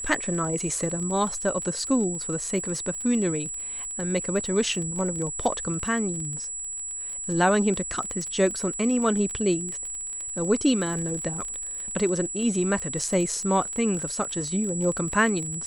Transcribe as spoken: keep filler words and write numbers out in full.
Patronise, he said, a master of the schools for the sake of his buffoonery, and make a rhetorician one of your pot companions, allowing him to cut his jokes on anyone he pleased. A witty man, no doubt, but it was an easy matter to say smart things of such as you and your companions.